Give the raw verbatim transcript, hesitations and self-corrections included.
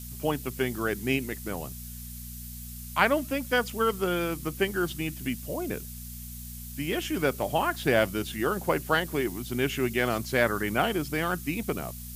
point the finger at Nate McMillan. I don't think that's where the, the fingers need to be pointed. The issue that the Hawks have this year, and quite frankly, it was an issue again on Saturday night, is they aren't deep enough.